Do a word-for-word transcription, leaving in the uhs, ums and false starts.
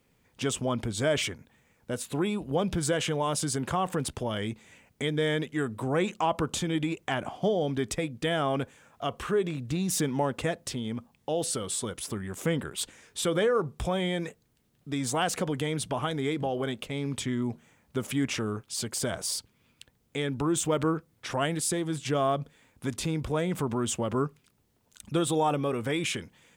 just one possession. That's three one-possession losses in conference play, and then your great opportunity at home to take down a pretty decent Marquette team also slips through your fingers. So they are playing these last couple of games behind the eight ball when it came to the future success. And Bruce Weber trying to save his job, the team playing for Bruce Weber, there's a lot of motivation